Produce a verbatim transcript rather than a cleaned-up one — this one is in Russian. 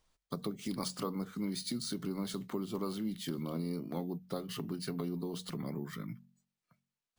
Потоки иностранных инвестиций приносят пользу развитию, но они могут также быть обоюдоострым оружием.